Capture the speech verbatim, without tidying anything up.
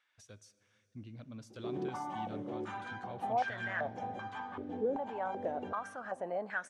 Assets. Hingegen hat man eine Stellantis, die dann quasi durch den Kauf von China. Luna Bianca also has an in-house